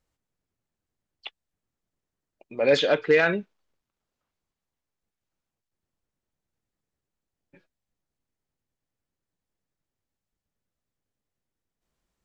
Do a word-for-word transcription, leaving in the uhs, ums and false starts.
بلاش اكل يعني.